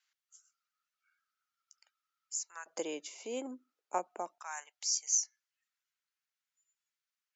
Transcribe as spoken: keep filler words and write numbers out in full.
смотреть фильм апокалипсис